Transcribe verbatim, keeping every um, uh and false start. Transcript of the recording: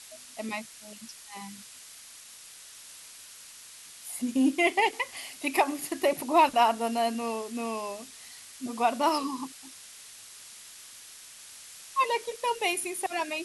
É mais quente, né. Sim, fica muito tempo guardada, né, no no no guarda-roupa. Olha que também sinceramente